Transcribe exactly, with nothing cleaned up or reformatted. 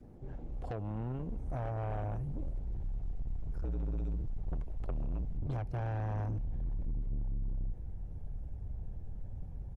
ผมคือผมอยากจะ